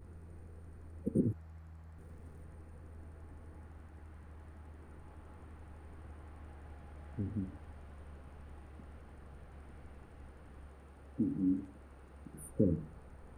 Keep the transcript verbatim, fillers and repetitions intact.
Hı hı. Hı hı. İşte.